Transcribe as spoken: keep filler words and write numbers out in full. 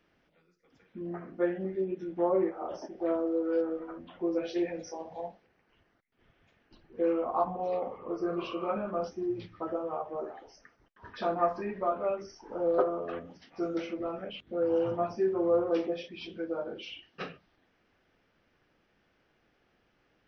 Bei mir die voia si dal cosa shehen sanhan اما زنده شدن مسیح قدم اول هست. چند هفته بعد از زنده شدنش مسیح دوباره برگشت پیش پدرش